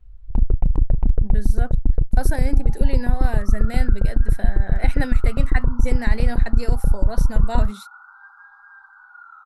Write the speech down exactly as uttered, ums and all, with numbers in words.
بالظبط. خاصة ان انت بتقولي ان هو زنان بجد، فاحنا محتاجين حد يزن علينا وحد يقف في راسنا اربعة وعشرين.